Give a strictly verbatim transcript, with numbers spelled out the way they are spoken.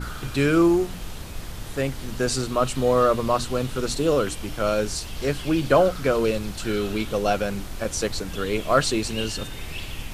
I do think that this is much more of a must-win for the Steelers, because if we don't go into Week eleven at six and three, our season is